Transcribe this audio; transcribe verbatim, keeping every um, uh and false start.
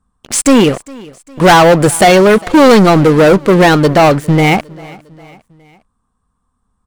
"Steal," growled the sailor, pulling on the rope around the dog's neck.